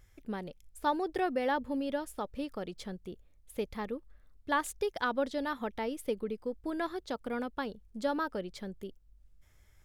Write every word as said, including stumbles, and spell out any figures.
ମାନେ ସମୁଦ୍ର ବେଳାଭୂମିର ସଫେଇ କରିଛନ୍ତି, ସେଠାରୁ ପ୍ଲାଷ୍ଟିକ୍ ଆବର୍ଜନା ହଟାଇ ସେଗୁଡ଼ିକୁ ପୁନଃଚକ୍ରଣ ପାଇଁ ଜମା କରିଛନ୍ତି ।